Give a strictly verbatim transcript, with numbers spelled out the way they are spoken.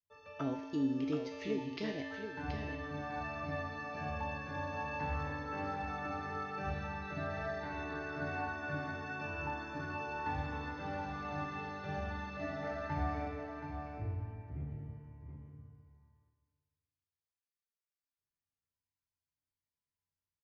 av Ingrid Flygare.